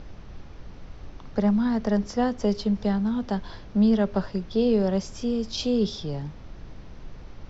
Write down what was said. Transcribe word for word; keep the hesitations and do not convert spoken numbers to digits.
прямая трансляция чемпионата мира по хоккею россия чехия